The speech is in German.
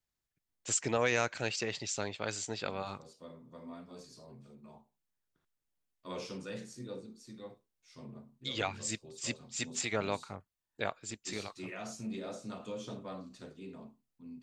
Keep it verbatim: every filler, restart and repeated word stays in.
Das genaue Jahr kann ich dir echt nicht sagen, ich weiß es nicht, Ja, aber das bei, bei meinem weiß ich es auch nicht mehr genau. Aber schon sechziger, siebziger? Schon, ne? Ja, bei ja, unserem sieb, sieb, Großvater muss, siebziger muss. locker. Ja, siebziger Ich, die locker. ersten, die ersten nach Deutschland waren Italiener. Und